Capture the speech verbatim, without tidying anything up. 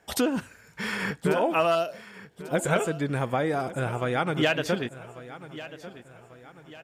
Du auch? Aber... Also hast du den Hawaii, äh, Hawaiianer gespielt? Ja, natürlich. Ja, natürlich.